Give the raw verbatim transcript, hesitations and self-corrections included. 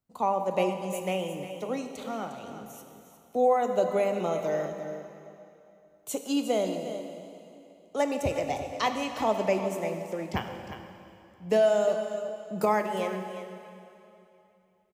call the baby's name three times for the grandmother to even, let me take that back. I did call the baby's name three times. The guardian